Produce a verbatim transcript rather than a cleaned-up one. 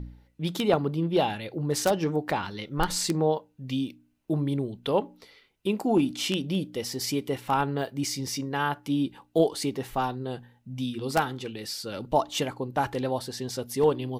vi chiediamo di inviare un messaggio vocale massimo di un minuto in cui ci dite se siete fan di Cincinnati o siete fan di Los Angeles, un po' ci raccontate le vostre sensazioni,